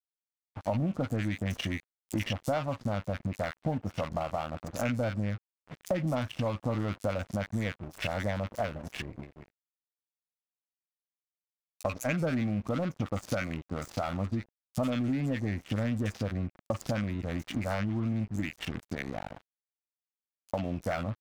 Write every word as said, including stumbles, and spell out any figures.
A munkatevékenység és a felhasznált technikák fontosabbá válnak az embernél, egymással karöltve lesznek méltóságának ellenségévé. Az emberi munka nem csak a személytől származik, hanem lényege és rendje szerint a személyre is irányul, mint végső céljára. A munkának